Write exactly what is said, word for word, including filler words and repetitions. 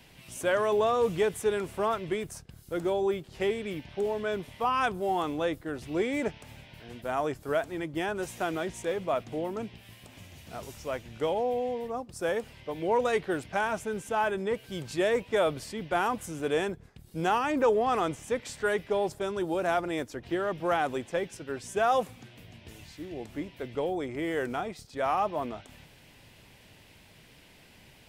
Sarah Lowe gets it in front and beats the goalie Katie Poorman. five one Lakers lead. And Valley threatening again. This time nice save by Poorman. That looks like a goal. Nope, save. But more Lakers. Pass inside to Nikki Jacobs. She bounces it in. nine to one on six straight goals. Findlay would have an answer. Kira Bradley takes it herself. And she will beat the goalie here. Nice job on the